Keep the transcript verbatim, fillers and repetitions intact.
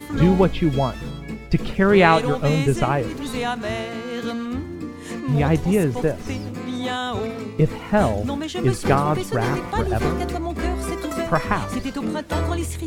do what you want, to carry out your own desires. And the idea is this: if hell is God's wrath forever, perhaps